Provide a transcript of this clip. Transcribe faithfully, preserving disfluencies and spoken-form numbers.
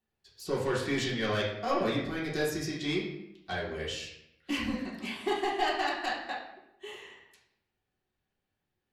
Soulforce Fusion, you're like, oh, are you playing a Dead C C G? I wish.